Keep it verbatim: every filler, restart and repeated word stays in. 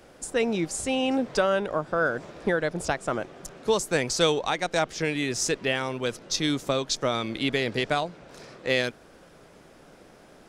Thing you've seen, done, or heard here at OpenStack Summit? Coolest thing. So I got the opportunity to sit down with two folks from eBay and PayPal, and